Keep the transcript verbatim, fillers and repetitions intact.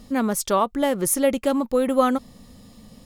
நம்ம ஸ்டாப்ல விசில் அடிக்காம போயிடுவானோ?